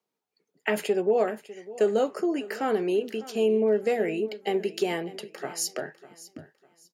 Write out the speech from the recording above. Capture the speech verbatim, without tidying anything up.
After the war, the local economy became more varied and began to prosper.